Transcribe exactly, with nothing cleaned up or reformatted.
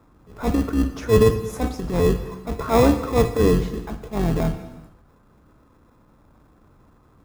publicly traded subsidiary of Power Corporation of Canada.